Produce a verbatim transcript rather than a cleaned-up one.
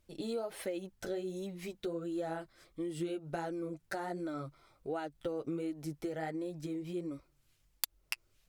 Iyo feutre Victoria nzue banu kana wato Mediterane jemvino.